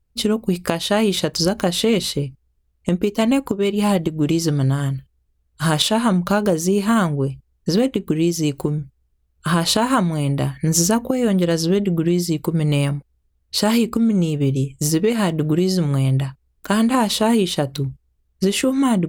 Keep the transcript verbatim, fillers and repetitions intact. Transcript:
kiro kuhika shaaha ishatu z'akasheeshe, empeta neekuba eri aha degrees munaana. Aha shaaha mukaaga z'ihangwe zibe degrees ikumi. Aha shaaha mwenda niziza kweyongyera zibe degrees ikumi n'emwe. Shaaha ikumi n'ibiri zibe aha degrees mwenda kandi aha shaaha ishatu zishuuma